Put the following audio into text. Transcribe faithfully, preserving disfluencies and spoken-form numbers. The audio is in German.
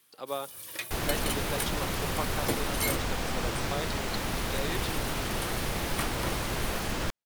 aber vielleicht haben wir vielleicht schon mal pro Podcast oder vielleicht das zweite Geld.